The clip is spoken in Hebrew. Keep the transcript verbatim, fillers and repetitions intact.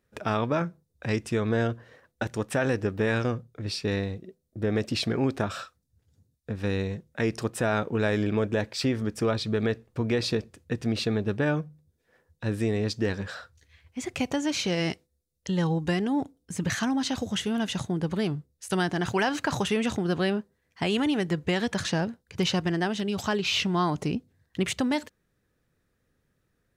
ארבע, הייתי אומר, את רוצה לדבר ושבאמת ישמעו אותך, והיית רוצה אולי ללמוד להקשיב בצורה שבאמת פוגשת את מי שמדבר, אז הנה, יש דרך. איזה קטע זה שלרובנו, זה בכלל לא מה שאנחנו חושבים עליו שאנחנו מדברים. זאת אומרת, אנחנו לא דווקא חושבים שאנחנו מדברים, האם אני מדברת עכשיו, כדי שהבן אדם השני יוכל לשמוע אותי? אני פשוט אומרת,